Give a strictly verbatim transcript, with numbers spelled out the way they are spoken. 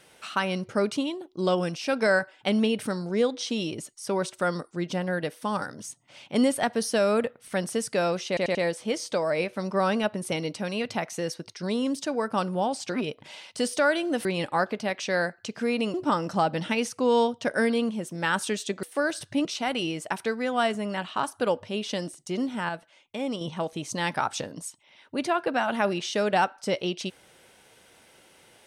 high in protein, low in sugar, and made from real cheese sourced from regenerative farms. In this episode, Francisco shares his story from growing up in San Antonio, Texas, with dreams to work on Wall Street, to starting the degree in architecture, to creating a ping pong club in high school, to earning his master's degree, first pink Chetties after realizing that hospital patients didn't have any healthy snack options. We talk about how he showed up to H E